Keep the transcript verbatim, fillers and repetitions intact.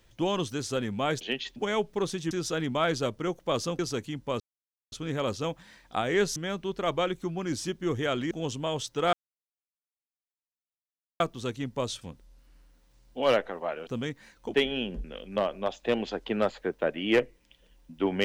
donos desses animais. Gente, qual é o procedimento desses animais, a preocupação que aqui em Passo Fundo em relação a esse momento, o trabalho que o município realiza com os maus tratos aqui em Passo Fundo? Olha, Carvalho, também tem, nós temos aqui na Secretaria do